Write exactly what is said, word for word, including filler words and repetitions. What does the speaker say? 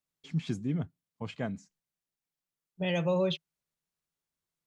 Geçmişiz değil mi? Hoş geldiniz. Merhaba, hoş